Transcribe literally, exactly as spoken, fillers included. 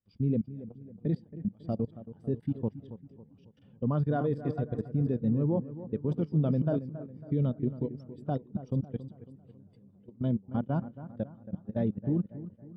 dos mil empleados de la empresa han pasado a ser fijos discontinuos. Lo más grave es que se prescinde de nuevo de puestos fundamentales en relación ante un juego forestal, como son tres turnos en Parra, de Madera y de Tour,